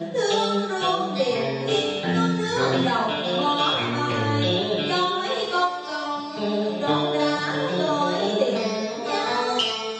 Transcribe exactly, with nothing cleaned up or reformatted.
Tương rôn điệp tiên có nước đầu khó ai, gói con gồng rộn đã gọi điện nhau.